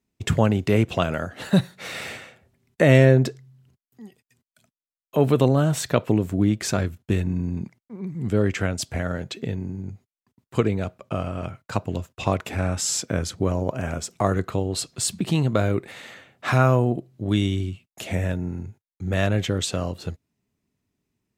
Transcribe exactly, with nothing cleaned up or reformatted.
twenty day planner. And over the last couple of weeks, I've been very transparent in putting up a couple of podcasts as well as articles speaking about how we can manage ourselves and